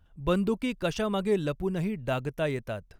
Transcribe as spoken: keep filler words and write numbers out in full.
बंदुकी कशामागे लपूनही डागता येतात.